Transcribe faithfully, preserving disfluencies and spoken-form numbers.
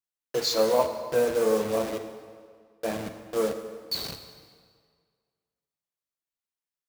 It's a lot further away than Earth.